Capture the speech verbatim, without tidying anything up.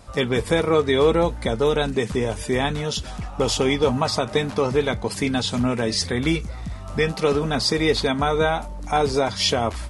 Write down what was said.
el becerro de oro que adoran desde hace años los oídos más atentos de la cocina sonora israelí, dentro de una serie llamada Az Ahshav.